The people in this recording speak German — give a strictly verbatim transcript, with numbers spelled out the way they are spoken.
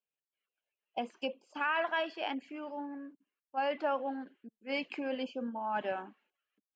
Es gibt zahlreiche Entführungen, Folterungen und willkürliche Morde.